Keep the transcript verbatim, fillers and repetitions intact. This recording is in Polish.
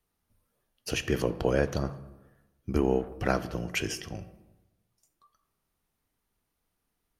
Co śpiewał poeta, było prawdą czystą.